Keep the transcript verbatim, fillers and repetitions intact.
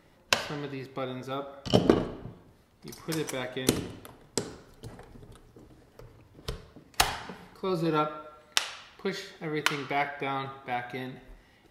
some of these buttons up. You put it back in, close it up, push everything back down, back in,